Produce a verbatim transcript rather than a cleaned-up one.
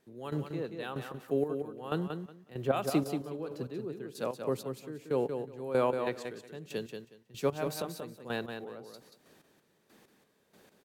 one kid down from four to one, and Jossie won't know what to do with herself. Of course, I'm sure she'll enjoy all the extra attention, and she'll have something planned for us.